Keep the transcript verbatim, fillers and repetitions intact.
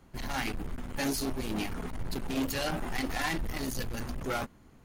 Time, Pennsylvania, to Peter and Ann Elizabeth Grubb.